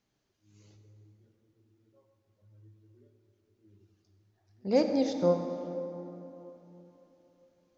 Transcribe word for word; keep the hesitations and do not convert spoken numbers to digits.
летний что